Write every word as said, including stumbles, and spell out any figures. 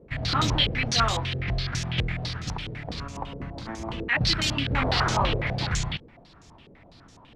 Completely go. Activating combat mode.